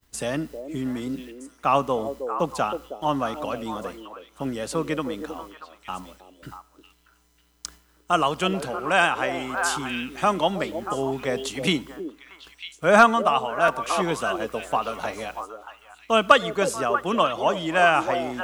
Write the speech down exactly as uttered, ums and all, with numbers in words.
醒、勸勉、教導、督責、安慰、改變我哋，奉耶穌基督名求，阿門。阿劉進圖咧係前香港明報嘅主編，佢喺香港大學咧讀書嘅時候係讀法律系嘅。當佢畢業嘅時候，本來可以咧係